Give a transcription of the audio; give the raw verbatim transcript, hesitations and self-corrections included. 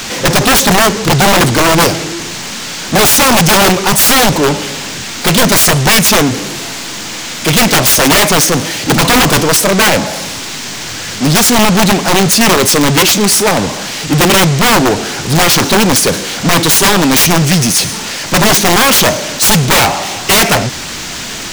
Это то, что мы придумали в голове. Мы сами делаем оценку каким-то событиям, каким-то обстоятельствам, и потом от этого страдаем. Но если мы будем ориентироваться на вечную славу и доверять Богу в наших трудностях, мы эту славу начнем видеть. Потому что наша судьба – это